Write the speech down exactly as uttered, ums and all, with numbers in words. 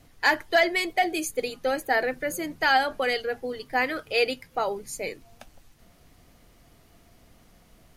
Actualmente el distrito está representado por el Republicano Erik Paulsen.